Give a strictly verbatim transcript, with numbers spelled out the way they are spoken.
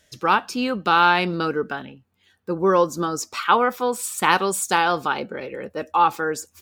It's brought to you by Motor Bunny, the world's most powerful saddle-style vibrator that offers